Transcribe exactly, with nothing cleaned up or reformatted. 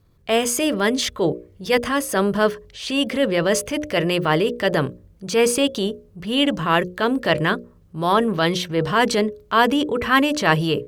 ऐसे वंश को यथासंभव शीघ्र व्यवस्थित करने वाले कदम, जैसे कि भीड़ भाड़ कम करना, मौन वंश विभाजन आदि उठाने चाहिए।